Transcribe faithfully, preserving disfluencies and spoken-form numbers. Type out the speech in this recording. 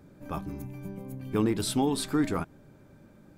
button. You'll need a small screwdriver.